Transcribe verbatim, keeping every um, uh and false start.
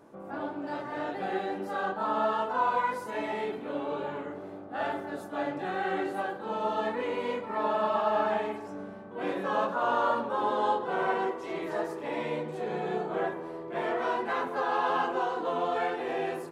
From the heavens above our Savior left the splendors of glory bright. With a humble birth Jesus came to earth. Maranatha, the Lord is